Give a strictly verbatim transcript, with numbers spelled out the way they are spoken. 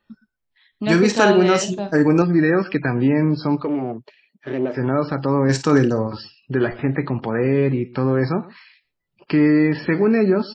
No he Yo he visto escuchado de algunos, eso. algunos videos que también son como relacionados a todo esto de los, de la gente con poder y todo eso, que según ellos